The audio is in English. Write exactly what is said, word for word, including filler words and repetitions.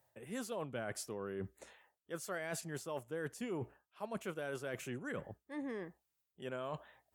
his own backstory, you have to start asking yourself there too, how much of that is actually real? Mm-hmm. You know?